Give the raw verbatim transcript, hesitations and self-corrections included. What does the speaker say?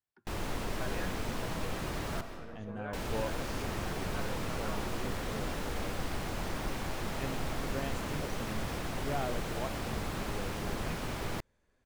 And now books. In the grand scheme of things, yeah, I like watching.